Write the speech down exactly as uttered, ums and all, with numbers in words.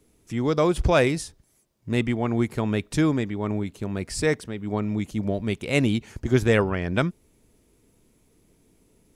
few of those plays. Maybe one week he'll make two. Maybe one week he'll make six. Maybe one week he won't make any because they're random.